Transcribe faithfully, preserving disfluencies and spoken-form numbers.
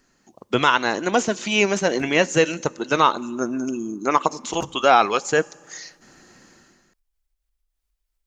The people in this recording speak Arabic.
بمعنى ان مثلا في مثلا انميات زي اللي انت اللي انا اللي انا حاطط صورته ده على الواتساب.